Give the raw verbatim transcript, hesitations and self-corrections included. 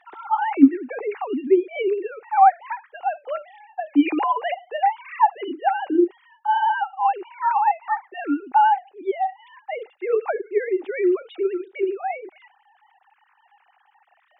You're going to come to the end of your attacks that I put a few more lists that I haven't done. Uh, on how I attack them, but yeah, I still hope you're enjoying watching them anyway.